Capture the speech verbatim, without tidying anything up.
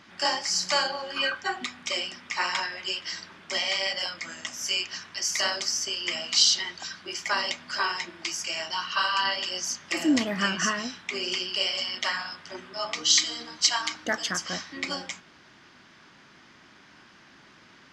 Cause for your birthday party, where the words the association, we fight crime, we scare the highest buildings. Doesn't matter how high. We give out promotional chocolates. Dark chocolate.